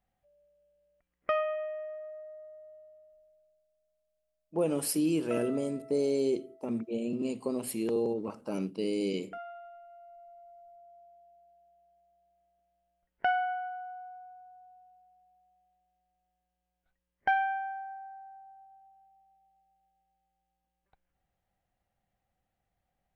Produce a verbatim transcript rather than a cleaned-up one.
Bueno, sí, realmente también he conocido bastante.